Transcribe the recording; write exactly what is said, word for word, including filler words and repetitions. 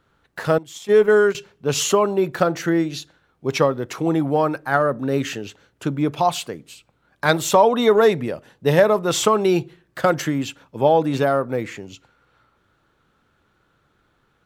considers the Sunni countries, which are the twenty-one Arab nations, to be apostates. And Saudi Arabia, the head of the Sunni countries of all these Arab nations,